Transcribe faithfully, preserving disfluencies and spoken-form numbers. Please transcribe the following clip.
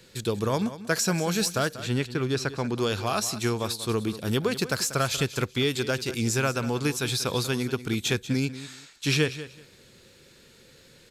v dobrom, tak sa môže stať, že niektorí ľudia sa k vám budú aj hlásiť, že o vás chcú robiť a nebudete tak strašne trpieť, že dáte inzerát a modliť sa, že sa ozve niekto príčetný. Čiže